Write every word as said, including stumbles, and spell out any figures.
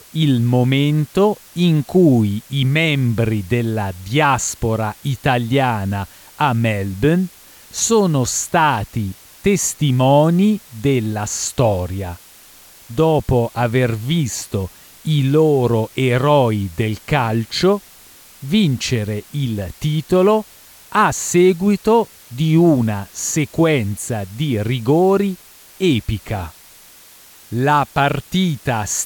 il momento in cui i membri della diaspora italiana a Melbourne sono stati testimoni della storia, dopo aver visto i loro eroi del calcio vincere il titolo a seguito di una sequenza di rigori epica. La partita